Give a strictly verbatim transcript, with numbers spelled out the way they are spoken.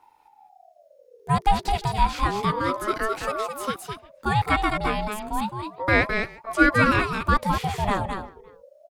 প্রতিষ্ঠানের সাংবাদিক কলকাতা টাইমস বই, মা, চাচা, পথ শিশুরাও।